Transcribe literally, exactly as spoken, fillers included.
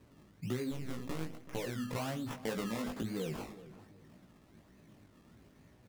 They use the bird for implying for the most years.